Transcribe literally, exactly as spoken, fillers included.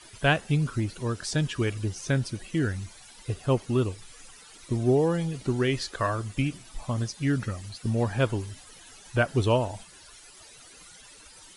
If that increased or accentuated his sense of hearing, it helped little. The roaring of the race car beat upon his eardrums the more heavily. That was all.